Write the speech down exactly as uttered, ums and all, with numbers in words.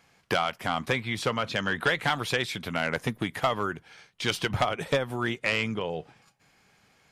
dot com. Thank you so much, Emery. Great conversation tonight. I think we covered just about every angle